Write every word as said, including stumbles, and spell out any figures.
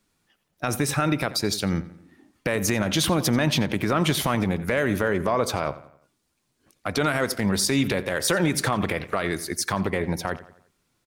As this handicap system beds in, I just wanted to mention it because I'm just finding it very, very volatile. I don't know how it's been received out there. Certainly it's complicated, right? It's, it's complicated and it's hard